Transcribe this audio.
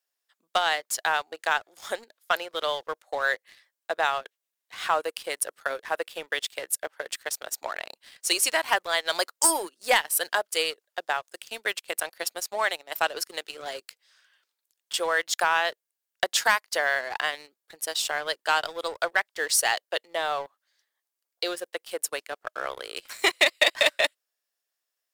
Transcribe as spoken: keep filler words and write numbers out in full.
But um, we got one funny little report about how the kids approach, how the Cambridge kids approach Christmas morning. So you see that headline, and I'm like, ooh, yes, an update about the Cambridge kids on Christmas morning. And I thought it was going to be like, George got a tractor and Princess Charlotte got a little erector set. But no, it was that the kids wake up early.